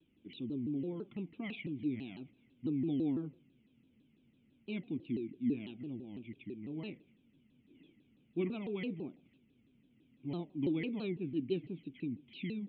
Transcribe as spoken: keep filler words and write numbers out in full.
So the more compression you have, the more amplitude you have in a longitudinal wave. What about a wavelength? Well, the wavelength is the distance between two